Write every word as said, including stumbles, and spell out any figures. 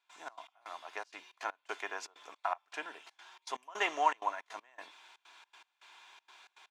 you know, I don't know, I guess he kind of took it as a, an opportunity. So Monday morning when I come in,